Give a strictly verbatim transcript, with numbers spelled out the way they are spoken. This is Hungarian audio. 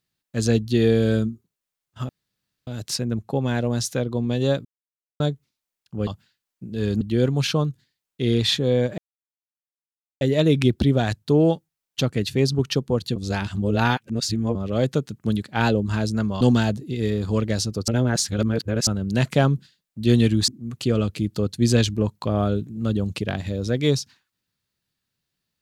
Ez egy, hát szerintem Komárom-Esztergom megye, vagy a Győrmoson, és egy eléggé privát tó, csak egy Facebook csoportja, az Áhmolá, Noszima van rajta, tehát mondjuk álomház, nem a nomád horgászatot nem állsz, hanem nekem, gyönyörű kialakított vizes blokkal, nagyon királyhely az egész.